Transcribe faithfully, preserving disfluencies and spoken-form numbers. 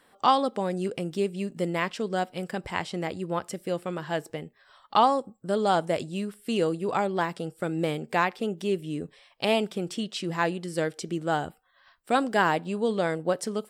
all up on you and give you the natural love and compassion that you want to feel from a husband. All the love that you feel you are lacking from men, God can give you and can teach you how you deserve to be loved. From God, you will learn what to look